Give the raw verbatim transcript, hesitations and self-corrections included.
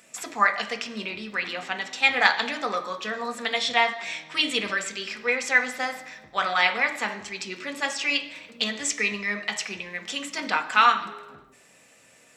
Support of the Community Radio Fund of Canada under the Local Journalism Initiative, Queen's University Career Services, What'll I Wear at seven thirty-two Princess Street, and the Screening Room at screening room kingston dot com.